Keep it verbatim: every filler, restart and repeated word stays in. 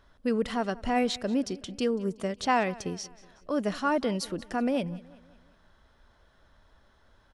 We would have a parish committee to deal with the charities. Oh, the Hardens would come in.